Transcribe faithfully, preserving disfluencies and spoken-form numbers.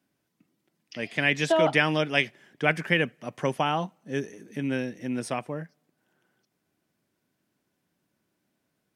Like, can I just so, go download? Like, do I have to create a, a profile in the in the software?